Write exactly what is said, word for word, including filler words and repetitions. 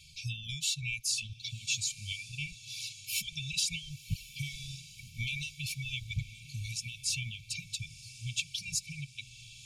hallucinates your conscious reality. For the listener who may not be familiar with the work, who has not seen your TED Talk, would you please kind of